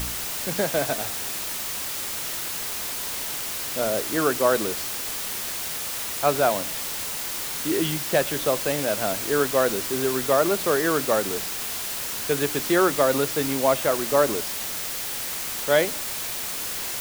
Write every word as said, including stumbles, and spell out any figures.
uh, irregardless. How's that one? You, you catch yourself saying that, huh? Irregardless. Is it regardless or irregardless? Because if it's irregardless, then you wash out regardless. Right?